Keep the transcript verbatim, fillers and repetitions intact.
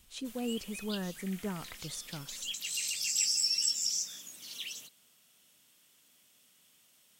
She weighed his words in dark distrust.